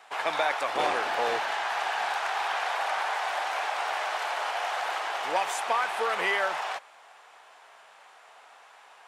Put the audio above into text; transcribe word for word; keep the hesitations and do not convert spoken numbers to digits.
Come back to haunt her, Cole. Rough spot for him here.